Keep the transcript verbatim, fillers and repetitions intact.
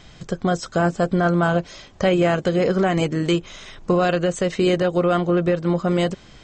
tıkması satın almagy taýýardygy eglan edildi. Bu barada Safiyede Gurban Guly Berdimухаммедов